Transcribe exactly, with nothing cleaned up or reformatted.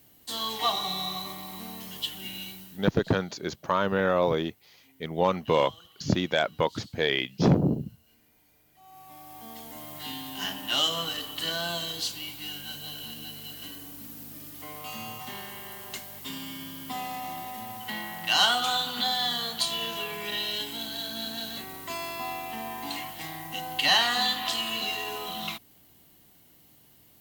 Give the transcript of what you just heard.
Significance is primarily in one book. See that book's page. I know it does me good. Come on down to the river. It can do you.